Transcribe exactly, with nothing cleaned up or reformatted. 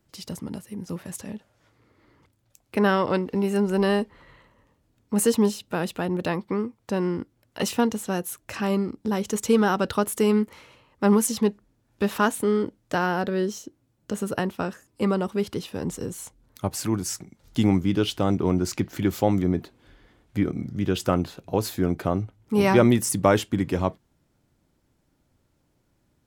wichtig, dass man das eben so festhält. Genau, und in diesem Sinne muss ich mich bei euch beiden bedanken, denn ich fand, das war jetzt kein leichtes Thema, aber trotzdem, man muss sich mit befassen, dadurch, dass es einfach immer noch wichtig für uns ist. Absolut, es ging um Widerstand und es gibt viele Formen, wie man mit Widerstand ausführen kann. Ja. Wir haben jetzt die Beispiele gehabt.